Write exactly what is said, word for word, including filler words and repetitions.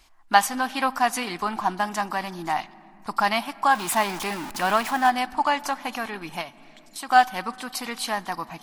마스노 히로카즈 일본 관방장관은 이날 북한의 핵과 미사일 등 여러 현안의 포괄적 해결을 위해 추가 대북 조치를 취한다고 밝혔습니다.